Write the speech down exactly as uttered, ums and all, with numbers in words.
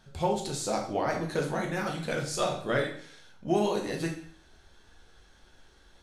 supposed to suck. Why? Because right now you kind of suck, right? Well,